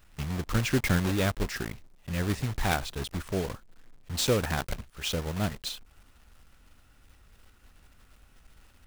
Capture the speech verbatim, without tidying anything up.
And the prince returned to the apple tree, and everything passed as before, and so it happened for several nights.